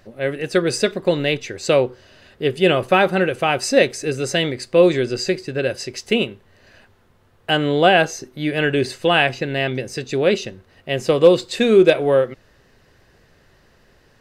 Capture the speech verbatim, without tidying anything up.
It's a reciprocal nature. So if, you know, five hundred at five point six is the same exposure as a sixty at f sixteen, unless you introduce flash in an ambient situation. And so those two that were